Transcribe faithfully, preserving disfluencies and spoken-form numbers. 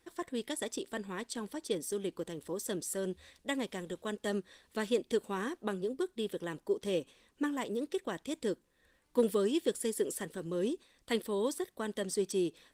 Phát huy các giá trị văn hóa trong phát triển du lịch của thành phố Sầm Sơn đang ngày càng được quan tâm và hiện thực hóa bằng những bước đi việc làm cụ thể, mang lại những kết quả thiết thực. Cùng với việc xây dựng sản phẩm mới, thành phố rất quan tâm duy trì